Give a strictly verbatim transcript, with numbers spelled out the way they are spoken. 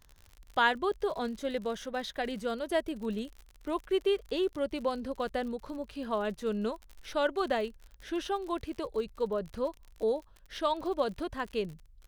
পার্বত্য অঞ্চলে বসবাসকারী জনজাতিগুলি প্রকৃতির এই প্রতিবন্ধকতার মুখোমুখি হওয়ার জন্য সর্বদাই সুসংগঠিত ঐক্যবদ্ধ ও সংঘবদ্ধ থাকেন।